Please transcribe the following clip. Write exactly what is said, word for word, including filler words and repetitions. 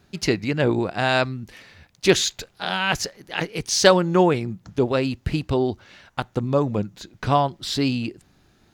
You know, um, just uh, it's so annoying the way people at the moment can't see